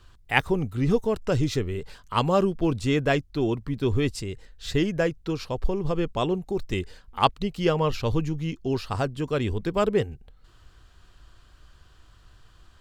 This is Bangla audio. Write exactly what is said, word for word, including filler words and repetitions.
এখন গৃহকর্তা হিসেবে আমার উপর যে দায়িত্ব অর্পিত হয়েছে, সেই দায়িত্ব সফলভাবে পালন করতে আপনি কি আমার সহযোগী ও সাহায্যকারী হতে পারবেন?